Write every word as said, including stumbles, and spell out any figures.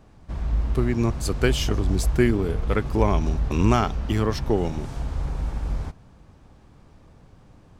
Відповідно, за те, що розмістили рекламу на іграшковому